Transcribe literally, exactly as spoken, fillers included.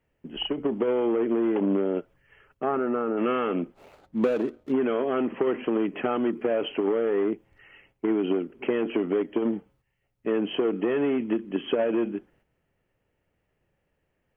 the Super Bowl lately, and uh, on and on and on. But, you know, unfortunately, Tommy passed away. He was a cancer victim. And so Denny d- decided